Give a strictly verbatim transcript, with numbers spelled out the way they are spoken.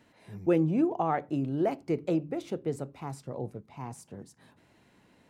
Mm-hmm. When you are elected, a bishop is a pastor over pastors.